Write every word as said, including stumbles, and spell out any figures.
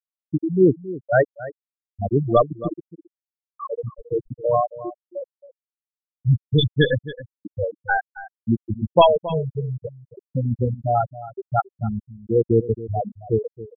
right, right. I would love to love to you can follow phone things and things and